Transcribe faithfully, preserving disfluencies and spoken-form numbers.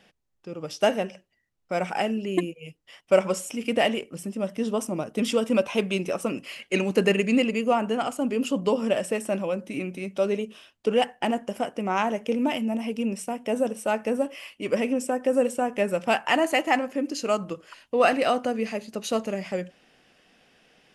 قلت له بشتغل. فراح قال لي فراح بص لي كده قال لي بس انت مالكيش بصمه، ما تمشي وقت ما تحبي انت اصلا. المتدربين اللي بيجوا عندنا اصلا بيمشوا الظهر اساسا، هو انت انت بتقعدي ليه؟ قلت له لا انا اتفقت معاه على كلمه ان انا هاجي من الساعه كذا للساعه كذا، يبقى هاجي من الساعه كذا للساعه كذا. فانا ساعتها انا ما فهمتش رده. هو قال لي اه طب يا حبيبتي، طب شاطره يا حبيبتي.